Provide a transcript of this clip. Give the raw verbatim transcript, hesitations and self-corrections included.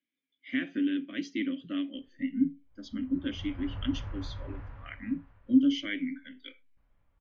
Haerfele weist jedoch darauf hin, dass man unterschiedlich anspruchsvolle Fragen unterscheiden könnte.